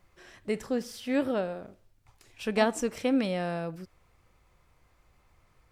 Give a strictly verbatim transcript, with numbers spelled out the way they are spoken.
d'être sûre. Euh, je garde secret, mais... Euh,